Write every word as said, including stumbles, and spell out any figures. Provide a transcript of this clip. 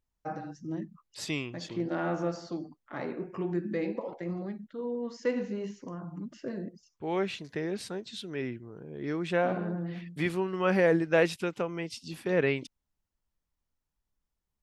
quadras, né? Sim, Aqui sim. na Asa Sul. Aí o clube é bem bom, tem muito serviço lá, muito serviço. Poxa, interessante isso mesmo. Eu já Ah, vivo numa realidade totalmente diferente.